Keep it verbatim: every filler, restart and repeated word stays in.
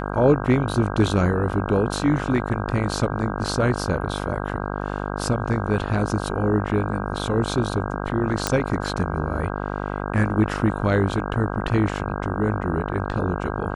All dreams of desire of adults usually contain something besides satisfaction, something that has its origin in the sources of the purely psychic stimuli, and which requires interpretation to render it intelligible.